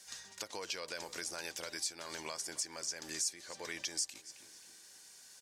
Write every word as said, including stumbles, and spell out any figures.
Također odajemo priznanje tradicionalnim vlasnicima zemlje i svih aboridžinskih.